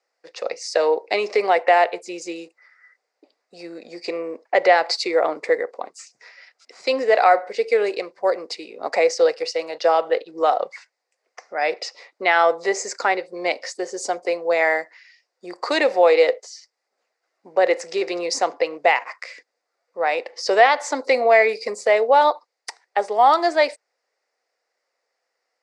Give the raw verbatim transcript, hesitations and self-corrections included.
of choice. So anything like that, it's easy. You you can adapt to your own trigger points. Things that are particularly important to you. Okay, so like you're saying, a job that you love, right? Now, this is kind of mixed. This is something where you could avoid it, but it's giving you something back, right? So that's something where you can say, well, as long as I